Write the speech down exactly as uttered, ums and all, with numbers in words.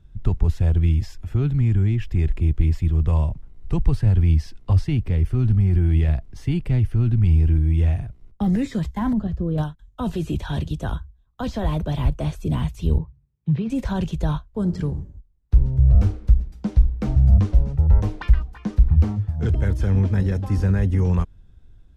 Toposervice földmérő és térképész iroda. Toposervice a Székely földmérője, Székely földmérője. A műsor támogatója a Visit Hargita, a családbarát desztináció. visit hargita pont ru. öt perccel múlt negyed tizenegy, jó nap.